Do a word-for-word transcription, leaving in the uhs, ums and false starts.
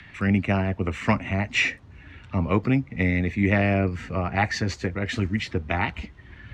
for any kayak with a front hatch um, opening. And if you have uh, access to actually reach the back,